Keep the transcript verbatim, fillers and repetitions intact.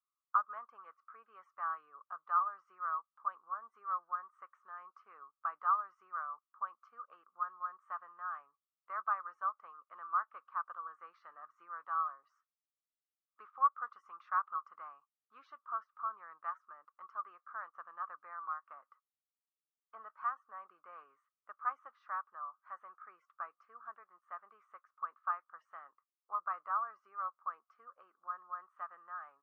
augmenting its previous value of zero point one zero one six nine two by zero point two eight one one seven nine, thereby resulting in a market capitalization of zero dollars. Before purchasing shrapnel today, you should postpone your investment until the occurrence of another bear market. In the past ninety days, the price of shrapnel has increased by two hundred seventy-six point five percent, or by zero point two eight one one seven nine,